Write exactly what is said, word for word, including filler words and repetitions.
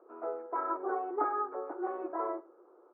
打回了美本。